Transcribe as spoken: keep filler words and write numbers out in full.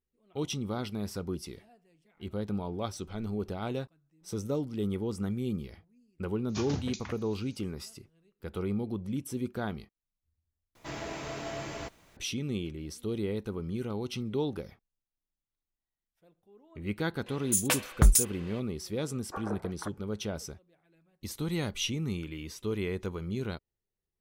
Очень важное событие. И поэтому Аллах Субханаху ва Тааля создал для него знамения, довольно долгие по продолжительности, которые могут длиться веками. Общины или история этого мира очень долгая. Века, которые будут в конце времен и связаны с признаками судного часа. История общины или история этого мира